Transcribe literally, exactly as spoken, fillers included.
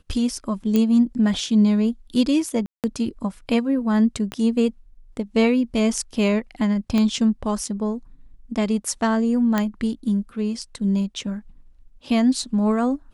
piece of living machinery, it is the duty of everyone to give it the very best care and attention possible, that its value might be increased to nature. Hence, moral,